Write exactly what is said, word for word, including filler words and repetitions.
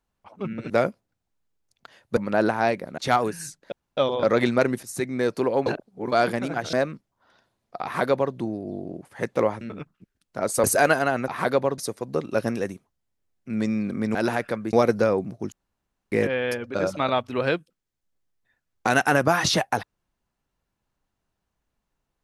ده من اقل حاجه انا تشاوس. اه. الراجل مرمي في السجن طول عمره وبقى غنيم عشان حاجه برضو في حته لوحدها. تأثر. بس انا انا عن حاجه برضو افضل الاغاني القديمه من من اقل حاجه كان بي- ورده وام كلثوم. جات. آه، بتسمع لعبد الوهاب؟ انا انا بعشق